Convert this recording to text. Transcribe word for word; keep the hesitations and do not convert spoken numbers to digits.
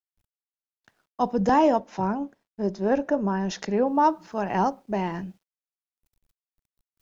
Op 'e deiopfang wurdt wurke mei in skriuwmap foar elk bern.